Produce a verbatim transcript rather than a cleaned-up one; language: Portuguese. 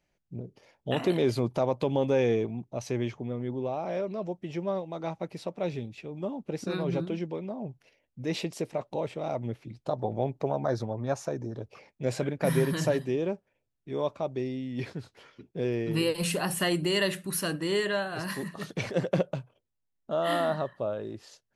Né? Ontem É, mesmo, eu tava tomando eh, um- a cerveja com meu amigo lá, aí eu, não, vou pedir uma, uma garrafa aqui só pra gente. Eu, não, precisa não, já tô uhum. de boa. Não, deixa de ser fracote. Eu, ah, meu filho, tá bom, vamos tomar mais uma, minha saideira. Nessa brincadeira de saideira, eu acabei eh, Ver as- a saideira, a expulsadeira. expu- Ah, rapaz.